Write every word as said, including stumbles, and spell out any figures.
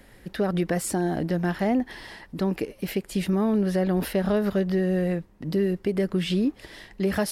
territoire du bassin de Marennes. Donc effectivement, nous allons faire œuvre de, de pédagogie, les